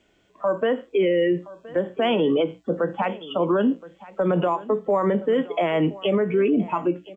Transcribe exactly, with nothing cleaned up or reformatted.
purpose is the same. It's to protect children from adult performances and imagery in public